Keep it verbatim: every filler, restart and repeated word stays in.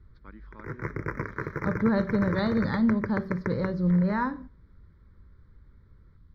Das war die Frage. Ob du halt generell den Eindruck hast, dass wir eher so mehr